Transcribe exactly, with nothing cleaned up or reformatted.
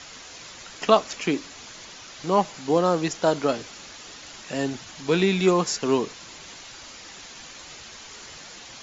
Clarke Street, North Buona Vista Drive, and Belilios Road.